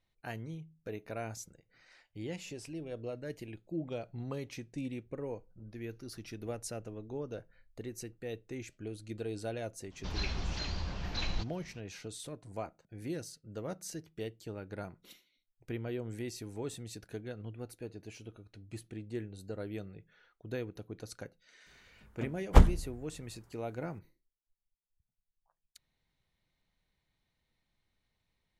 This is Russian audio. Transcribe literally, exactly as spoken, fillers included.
Они прекрасны. Я счастливый обладатель Куга эм четыре про две тысячи двадцатого года, тридцать пять тысяч плюс гидроизоляция четыре тысячи. Мощность шестьсот ватт, вес двадцать пять килограмм. При моем весе восемьдесят килограмм, ну двадцать пять это что-то как-то беспредельно здоровенный. Куда его такой таскать? При моем весе восемьдесят килограмм